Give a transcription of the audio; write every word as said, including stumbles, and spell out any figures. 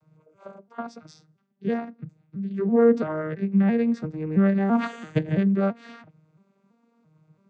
process. Yeah, your words are igniting something in me right now, and uh,